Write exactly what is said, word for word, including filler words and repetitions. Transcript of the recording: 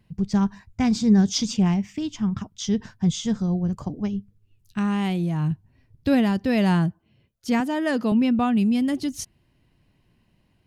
不知道，但是呢吃起来非常好吃，很适合我的口味。哎呀，对啦对啦，夹在热狗面包里面那就